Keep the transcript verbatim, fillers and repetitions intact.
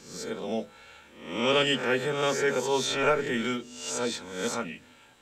けれども、未だに大変な生活を強いられている被災者の皆さんに、